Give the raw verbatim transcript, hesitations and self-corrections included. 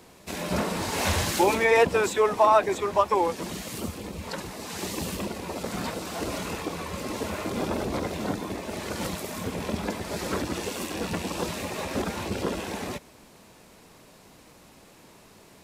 Vaut mieux être sur le bras que sur le bateau.